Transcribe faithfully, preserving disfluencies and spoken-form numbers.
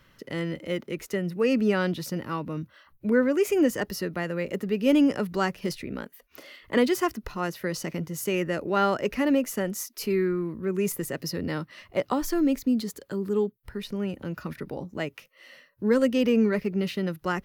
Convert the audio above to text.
and it extends way beyond just an album. We're releasing this episode, by the way, at the beginning of Black History Month. And I just have to pause for a second to say that while it kind of makes sense to release this episode now, it also makes me just a little personally uncomfortable. Like, relegating recognition of Black